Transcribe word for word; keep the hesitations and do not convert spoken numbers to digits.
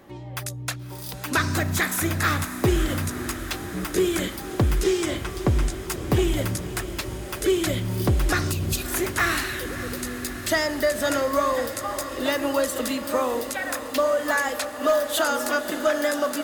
Michael Jackson, I beat it, beat it, beat it, beat it, beat it. Michael Jackson, I. Ten days in a row, eleven ways to be pro. More life, more trust, my people never be